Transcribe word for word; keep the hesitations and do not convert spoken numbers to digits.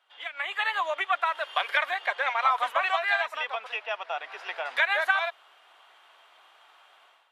या नहीं करेंगे वो भी बता दे, बंद कर दे, कहते हमारा ऑफिस बंद हो गया, इसलिए बंद किया, क्या बता रहे हैं, किस लिए करें?